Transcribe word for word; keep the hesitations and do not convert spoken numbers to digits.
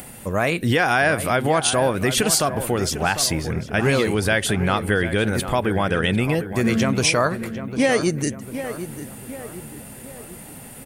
Right? Yeah, I have. Right? I've watched yeah, all of it. They should have stopped before this last season. I really? think it was actually not very good, and that's probably why they're ending it. Did they jump the shark? Yeah. It, it,